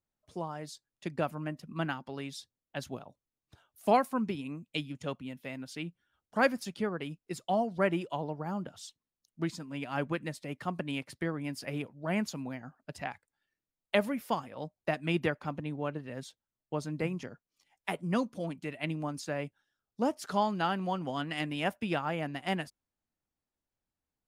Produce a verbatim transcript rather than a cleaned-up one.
applies to government monopolies as well. Far from being a utopian fantasy, private security is already all around us. Recently, I witnessed a company experience a ransomware attack. Every file that made their company what it is was in danger. At no point did anyone say, let's call nine one one and the F B I and the N S A